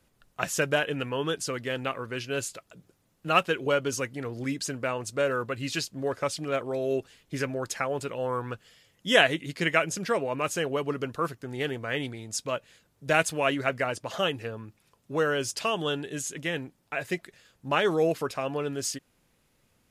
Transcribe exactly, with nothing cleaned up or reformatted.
I said that in the moment. So again, not revisionist. Not that Webb is like, you know, leaps and bounds better, but he's just more accustomed to that role. He's a more talented arm. Yeah, he, he could have gotten some trouble. I'm not saying Webb would have been perfect in the ending by any means, but that's why you have guys behind him. Whereas Tomlin is, again, I think my role for Tomlin in this series